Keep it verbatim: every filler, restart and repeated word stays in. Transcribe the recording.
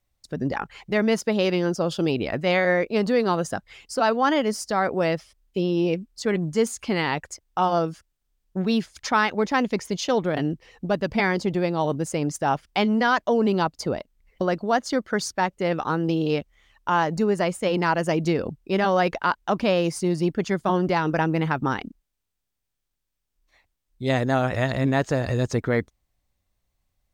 put them down. They're misbehaving on social media. They're, you know, doing all this stuff. So I wanted to start with the sort of disconnect of we've tried, we're trying to fix the children, but the parents are doing all of the same stuff and not owning up to it. Like, what's your perspective on the uh, do as I say, not as I do? You know, like, uh, okay, Susie, put your phone down, but I'm going to have mine. Yeah, no, and, and that's a that's a great